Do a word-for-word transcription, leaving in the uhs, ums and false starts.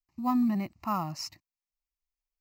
One minute past.